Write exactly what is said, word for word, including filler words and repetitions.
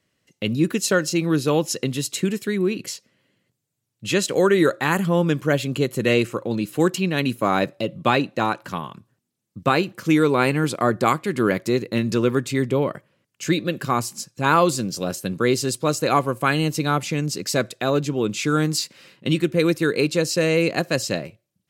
and you could start seeing results in just two to three weeks. Just order your at-home impression kit today for only fourteen ninety-five dollars at Byte dot com. Byte clear liners are doctor-directed and delivered to your door. Treatment costs thousands less than braces, plus they offer financing options, accept eligible insurance, and you could pay with your H S A, F S A.